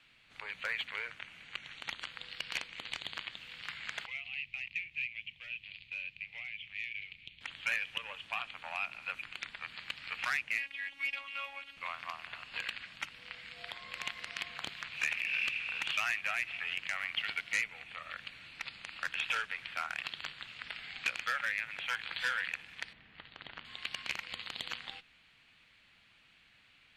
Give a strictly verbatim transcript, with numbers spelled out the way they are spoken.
we're faced with. Well, I, I do think, Mister President, that it'd be wise for you to say as little as possible. I, the, the, the frank answer is we don't know what's going on out there. The, the signs I see coming through the cables are, are disturbing signs. It's a very uncertain period.